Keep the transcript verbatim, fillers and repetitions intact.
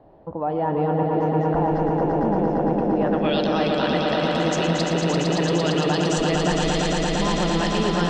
Onko vaan jäänyt jonnekin kahdeksankymmentä tietovuodelta aikaan, että ihmiset puhuivat luonnonlaisille, että maailma ei vaan